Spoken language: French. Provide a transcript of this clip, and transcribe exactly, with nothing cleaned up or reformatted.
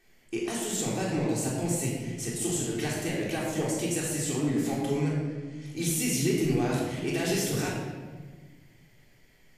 Et associant vaguement dans sa pensée cette source de clarté avec l'influence qu'exerçait sur lui le fantôme, il saisit l'épée noire et d'un geste rapide